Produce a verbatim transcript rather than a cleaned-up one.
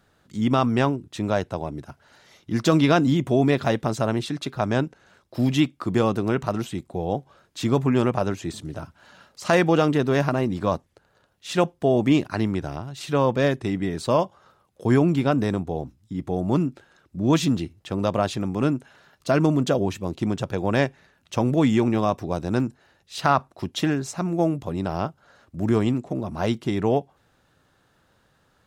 이만 명 증가했다고 합니다. 일정 기간 이 보험에 가입한 사람이 실직하면 구직급여 등을 받을 수 있고 직업훈련을 받을 수 있습니다. 사회보장제도의 하나인 이것, 실업보험이 아닙니다. 실업에 대비해서 고용기간 내는 보험, 이 보험은 무엇인지 정답을 아시는 분은 짧은 문자 오십 원, 긴 문자 백 원에 정보 이용료가 부과되는 샵 구칠삼공 번이나 무료인 콩과 마이케이로